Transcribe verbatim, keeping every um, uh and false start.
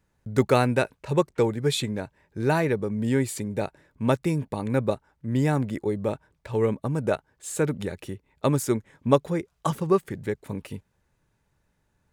ꯗꯨꯀꯥꯟꯗ ꯊꯕꯛ ꯇꯧꯔꯤꯕꯁꯤꯡꯅ ꯂꯥꯏꯔꯕ ꯃꯤꯑꯣꯏꯁꯤꯡꯗ ꯃꯇꯦꯡ ꯄꯥꯡꯅꯕ ꯃꯤꯌꯥꯝꯒꯤ ꯑꯣꯏꯕ ꯊꯧꯔꯝ ꯑꯃꯗ ꯁꯔꯨꯛ ꯌꯥꯈꯤ ꯑꯃꯁꯨꯡ ꯃꯈꯣꯏ ꯑꯐꯕ ꯐꯤꯗꯕꯦꯛ ꯐꯪꯈꯤ꯫